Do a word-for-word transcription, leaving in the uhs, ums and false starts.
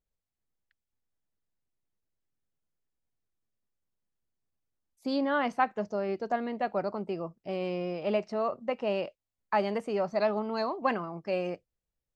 Sí, no, exacto, estoy totalmente de acuerdo contigo. Eh, el hecho de que hayan decidido hacer algo nuevo, bueno, aunque